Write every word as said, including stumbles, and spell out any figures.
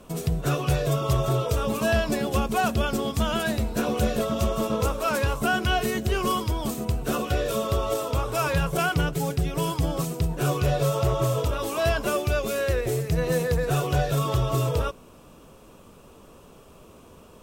dauleni wa baba numai wakaya sana ijilumu wakaya sana kujilumu daule daule we